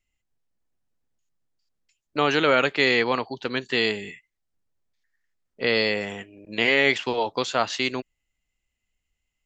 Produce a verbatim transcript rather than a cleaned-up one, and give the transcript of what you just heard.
No, yo la verdad que, bueno, justamente eh, en Xbox o cosas así,